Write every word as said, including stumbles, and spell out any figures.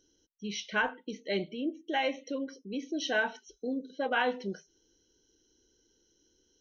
Die Stadt ist ein Dienstleistungs-, Wissenschafts- und Verwaltungszentrum.